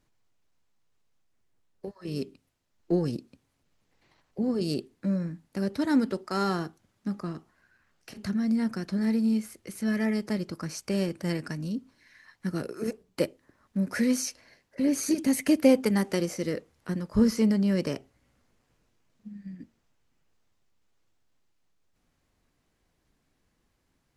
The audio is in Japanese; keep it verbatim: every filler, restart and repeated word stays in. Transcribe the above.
多い、多い、多い。うん。だからトラムとか、なんか、けたまになんか隣にす座られたりとかして、誰かに、なんか、うって、もう苦しい、苦しい、助けてってなったりする。あの、香水の匂いで。うん